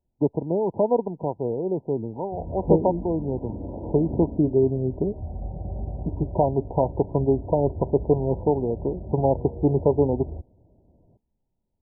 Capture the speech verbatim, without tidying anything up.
Getirmeye utanırdım kafeye, öyle söyleyeyim, ama o sokakta oynuyordum. Şey çok iyi değil miydi? İki tane haftasında iki tane soka turnuvası oluyordu. Cumartesi günü kazanıyorduk.